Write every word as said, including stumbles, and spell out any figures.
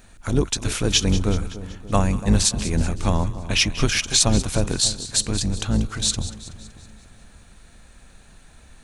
I looked at the fledgling bird, lying innocently in her palm, as she pushed aside the feathers, exposing a tiny crystal.